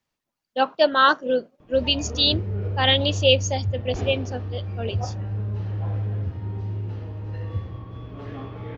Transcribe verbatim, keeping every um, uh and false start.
Doctor Mark Rubinstein currently serves as the president of the college.